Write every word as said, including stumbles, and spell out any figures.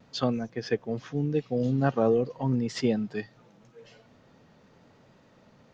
Persona que se confunde con un narrador omnisciente.